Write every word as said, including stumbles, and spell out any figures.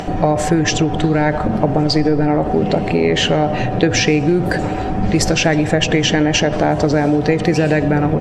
A fő struktúrák abban az időben alakultak ki, és a többségük tisztasági festésen esett át az elmúlt évtizedekben, ahol